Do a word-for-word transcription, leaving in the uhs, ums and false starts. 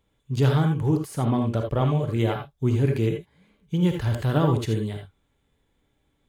ᱡᱟᱦᱟᱱ ᱵᱷᱩᱛ ᱥᱟᱢᱟᱝ ᱫᱟᱯᱨᱟᱢᱚᱜ ᱨᱮᱭᱟᱜ ᱩᱭᱦᱟᱹᱨ ᱜᱮ ᱤᱧᱮ ᱛᱷᱟᱨᱛᱷᱟᱨᱟᱣ ᱦᱚᱪᱚᱧᱟ ᱾